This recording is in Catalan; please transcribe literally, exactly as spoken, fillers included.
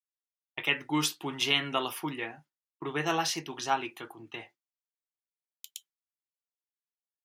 Aquest gust pungent de la fulla prové de l'àcid oxàlic que conté.